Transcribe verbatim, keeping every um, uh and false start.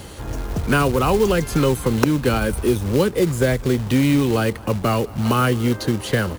Now, what I would like to know from you guys is what exactly do you like about my YouTube channel?